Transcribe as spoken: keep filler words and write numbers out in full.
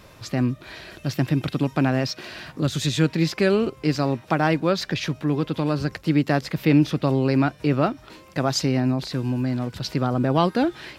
L'estem, l'estem fent per tot el Penedès. L'associació Triskel és el paraigües que xupluga totes les activitats que fem sota el lema EVA, que va ser en el seu moment el festival en veu alta,